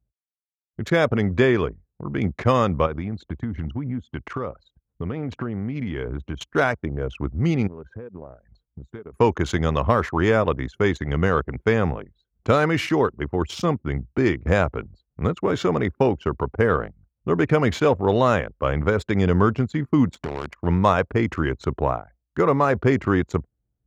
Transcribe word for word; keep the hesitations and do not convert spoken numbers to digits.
It's happening daily. We're being conned by the institutions we used to trust. The mainstream media is distracting us with meaningless headlines instead of focusing on the harsh realities facing American families. Time is short before something big happens, and that's why so many folks are preparing. They're becoming self-reliant by investing in emergency food storage from My Patriot Supply. Go to My Patriot Supply.